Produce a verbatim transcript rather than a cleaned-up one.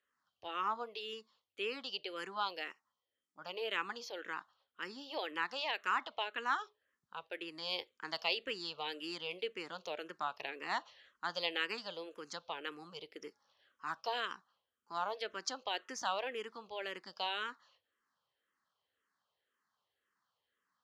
பாவண்டி, தேடிக்கிட்டு வருவாங்க. உடனே ரமணி சொல்றா, ஐயோ நகையா, காட்டு பார்க்கலாம் அப்படின்னு அந்த கைப்பையை வாங்கி ரெண்டு பேரும் திறந்து பார்க்குறாங்க. அதில் நகைகளும் கொஞ்சம் பணமும் இருக்குது. அக்கா, குறைஞ்சபட்சம் பத்து சவரன் இருக்கும் போல இருக்குக்கா.